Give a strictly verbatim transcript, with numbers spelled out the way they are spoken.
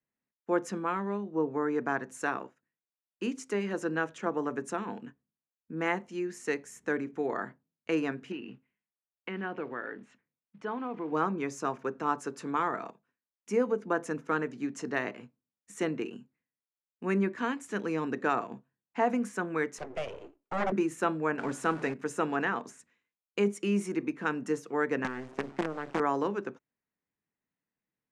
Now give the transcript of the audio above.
For tomorrow will worry about itself. Each day has enough trouble of its own. Matthew six thirty-four, A M P. In other words, don't overwhelm yourself with thoughts of tomorrow. Deal with what's in front of you today. Cindy. When you're constantly on the go, having somewhere to be or to be someone or something for someone else, it's easy to become disorganized and feel like you're all over the place.